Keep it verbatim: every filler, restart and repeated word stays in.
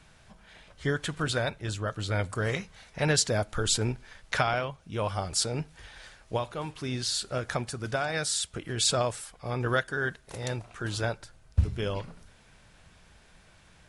Here to present is Representative Gray and his staff person, Kyle Johansson. Welcome. Please uh, come to the dais, put yourself on the record, and present the bill.